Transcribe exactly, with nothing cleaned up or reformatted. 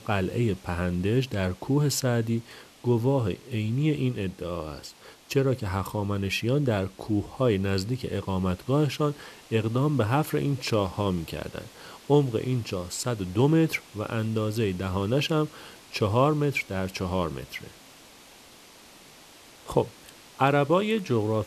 قلعه پهندج در کوه سعدی گواه عینی این ادعا است، چرا که هخامنشیان در کوه‌های نزدیک اقامتگاهشان اقدام به حفر این چاه‌ها می‌کردند. عمق این چاه صد و دو متر و اندازه دهانش هم چهار متر در چهار متره. خب عربای جغرافی